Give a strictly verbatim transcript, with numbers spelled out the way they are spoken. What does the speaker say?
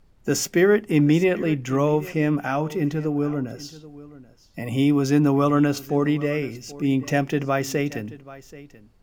The Spirit immediately drove him out into the wilderness. And he was in the wilderness forty days, being tempted by Satan.